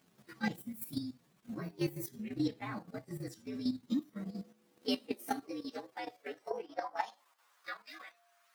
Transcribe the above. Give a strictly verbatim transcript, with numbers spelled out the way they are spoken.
eyes and see what is this really about? What does this really do for me? If it's something you don't find very cool or you don't like, don't do it.